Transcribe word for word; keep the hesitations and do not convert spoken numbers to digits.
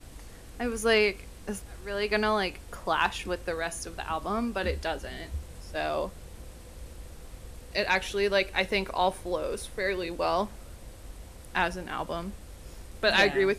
I was like, is that really gonna like clash with the rest of the album? But it doesn't. So it actually, like, I think all flows fairly well as an album. But yeah. I agree with